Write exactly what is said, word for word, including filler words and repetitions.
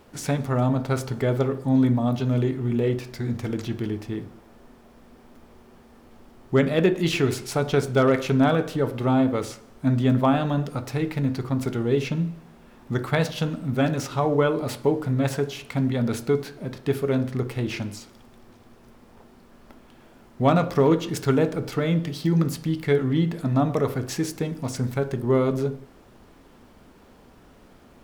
The same parameters together only marginally relate to intelligibility. When added issues such as directionality of drivers and the environment are taken into consideration, the question then is how well a spoken message can be understood at different locations. One approach is to let a trained human speaker read a number of existing or synthetic words